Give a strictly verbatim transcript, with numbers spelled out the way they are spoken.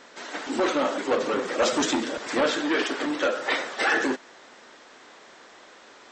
Можно вот распустить? Я вас удивляю, что это не так.